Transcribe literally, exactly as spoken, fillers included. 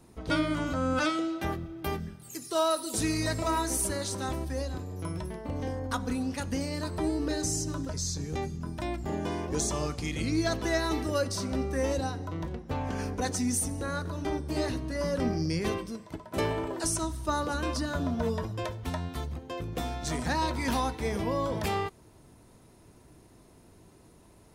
E todo dia é quase sexta-feira, a brincadeira começa mais cedo. Eu só queria ter a noite inteira pra te ensinar como perder o medo. É só falar de amor, de reggae, rock and roll.